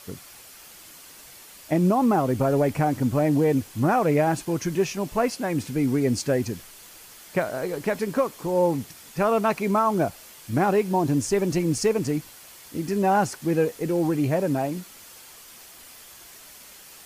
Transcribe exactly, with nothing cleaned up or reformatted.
And non-Maori, by the way, can't complain when Maori asked for traditional place names to be reinstated. Ca uh, Captain Cook called Taranaki Maunga Mount Egmont in seventeen seventy. He didn't ask whether it already had a name.